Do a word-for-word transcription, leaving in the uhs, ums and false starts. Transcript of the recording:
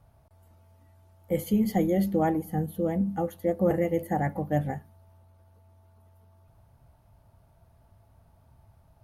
Ezin saihestu ahal izan zuen Austriako erregetzarako gerra.